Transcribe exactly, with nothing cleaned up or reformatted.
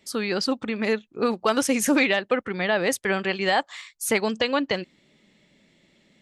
subió su primer, uh, cuando se hizo viral por primera vez, pero en realidad, según tengo entendido,